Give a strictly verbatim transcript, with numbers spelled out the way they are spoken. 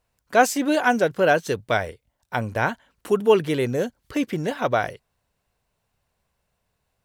गासिबो आनजादफोरा जोब्बाय। आं दा फुटबल गेलेनो फैफिननो हाबाय।